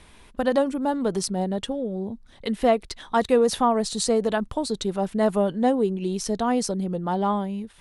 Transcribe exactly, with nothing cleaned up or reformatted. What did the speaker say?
But I don't remember this man at all. In fact, I'd go as far as to say that I'm positive I've never knowingly set eyes on him in my life.